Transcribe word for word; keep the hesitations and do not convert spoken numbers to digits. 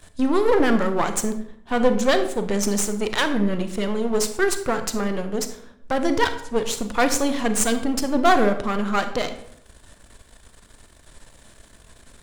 You will remember, Watson, how the dreadful business of the Abernethy family was first brought to my notice by the depth which the parsley had sunk into the butter upon a hot day.